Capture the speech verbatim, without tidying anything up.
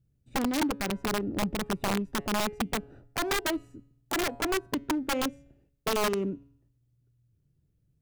su nombre para ser un, un profesionista con éxito. ¿Cómo ves, cómo, cómo es que tú ves eh,